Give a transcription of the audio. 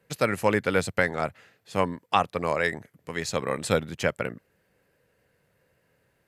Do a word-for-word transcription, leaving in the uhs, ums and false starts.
när du får lite lösa pengar som arton-åring på vissa områden så är det du köper en